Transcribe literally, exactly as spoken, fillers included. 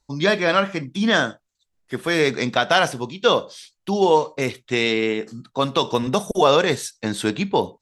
Mundial que ganó Argentina, que fue en Qatar hace poquito, tuvo, este, contó con dos jugadores en su equipo